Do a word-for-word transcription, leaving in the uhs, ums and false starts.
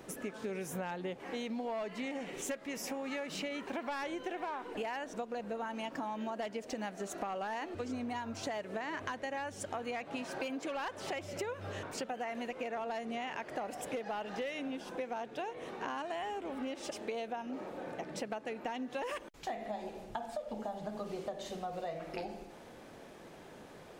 Z tych, którzy znali. I młodzi zapisują się i trwa, i trwa. Ja w ogóle byłam jako młoda dziewczyna w zespole, później miałam przerwę, a teraz od jakichś pięciu lat, sześciu, przypadają mi takie role nie aktorskie bardziej niż śpiewacze, ale również śpiewam, jak trzeba to i tańczę. Czekaj, a co tu każda kobieta trzyma w ręku?